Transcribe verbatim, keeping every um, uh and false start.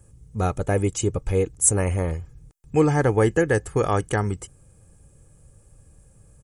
บ่បតែវាជាប្រភេទស្នេហាមូលហេតុអ្វីទៅដែលធ្វើឲ្យកម្មវិធី